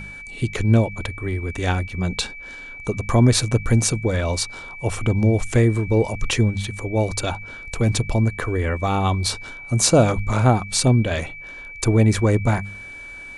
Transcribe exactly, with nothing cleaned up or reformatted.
He could not but agree with the argument that the promise of the Prince of Wales offered a more favourable opportunity for Walter to enter upon the career of arms, and so, perhaps, some day, to win his way back